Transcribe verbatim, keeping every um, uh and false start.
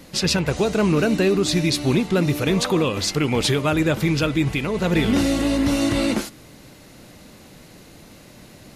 seixanta-quatre amb noranta euros i disponible en diferents colors. Promoció vàlida fins al vint-i-nou d'abril.